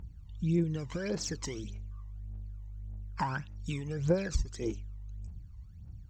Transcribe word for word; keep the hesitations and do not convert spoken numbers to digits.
University. A university.